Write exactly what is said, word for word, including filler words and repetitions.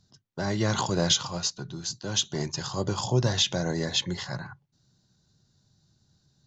و اگر خودش خواست و دوست داشت به انتخاب خودش برایش میخرم.